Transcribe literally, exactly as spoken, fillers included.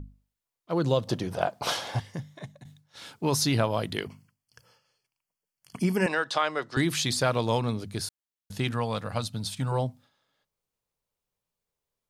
I would love to do that. We'll see how I do. Even in her time of grief, she sat alone in the cathedral at her husband's funeral.